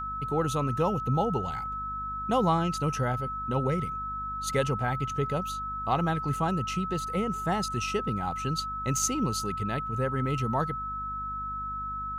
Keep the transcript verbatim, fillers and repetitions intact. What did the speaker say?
Take orders on the go with the mobile app. No lines, no traffic, no waiting. Schedule package pickups, automatically find the cheapest and fastest shipping options, and seamlessly connect with every major market.